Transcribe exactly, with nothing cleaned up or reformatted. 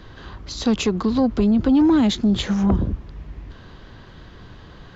сочек глупый не понимаешь ничего